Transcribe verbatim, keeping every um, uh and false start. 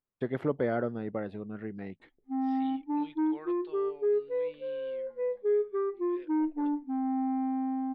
Sé que flopearon ahí, parece, con el remake. Sí, muy corto, muy... mm, eh, or-